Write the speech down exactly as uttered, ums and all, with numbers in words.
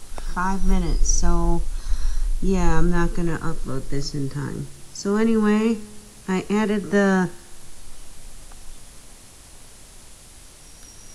five minutes, so yeah, I'm not gonna upload this in time. So anyway, I added the